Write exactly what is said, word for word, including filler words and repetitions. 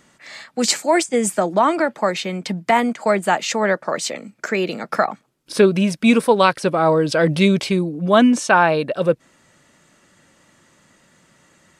which forces the longer portion to bend towards that shorter portion, creating a curl. So these beautiful locks of ours are due to one side of a